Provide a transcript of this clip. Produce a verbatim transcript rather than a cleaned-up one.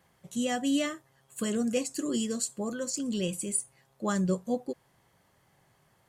aquí había fueron destruidos por los ingleses cuando ocuparon